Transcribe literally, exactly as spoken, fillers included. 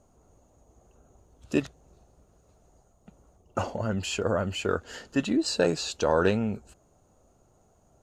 Did... Oh, I'm sure, I'm sure. Did you say starting